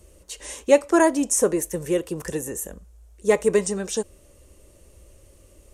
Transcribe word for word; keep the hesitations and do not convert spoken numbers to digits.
Jak poradzić sobie z tym wielkim kryzysem? Jakie będziemy przechodzić?